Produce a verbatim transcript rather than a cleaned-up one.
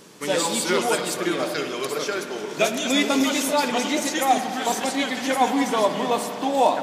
Да мы там не писали, мы десять раз, посмотрите, вчера вызовов было сто.